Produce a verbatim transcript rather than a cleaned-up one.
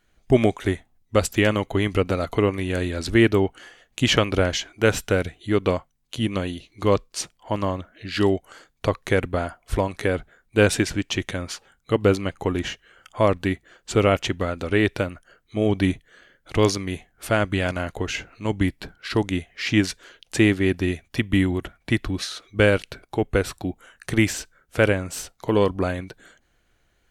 Pumukli, Bastiano Coimbra de la Coronia y Azvedo, Kis András, Dester, Joda, Kínai, Gatz, Hanan, Zsó, Takkerbá, Flanker, Delsis with Chickens, Gabez McCollis, Hardy, Sir Archibald a Réten, Módi, Rozmi, Fábián Ákos, Nobit, Sogi, Siz, cé vé dé, Tibiur, Titus, Bert, Kopescu, Krisz, Ferenc, Colorblind,